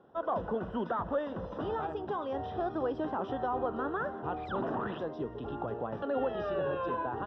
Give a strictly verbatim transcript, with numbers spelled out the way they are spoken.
妈宝控诉大会，宜兰信众连车子维修小事都要问妈妈。他车子避震器有奇奇怪怪，那那个问题其实很简单。